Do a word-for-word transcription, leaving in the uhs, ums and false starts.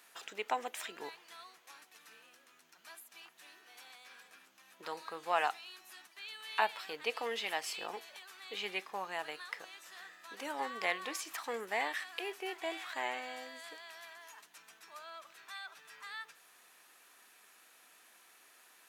Tout dépend de votre frigo. Donc voilà. Après décongélation, j'ai décoré avec des rondelles de citron vert et des belles fraises.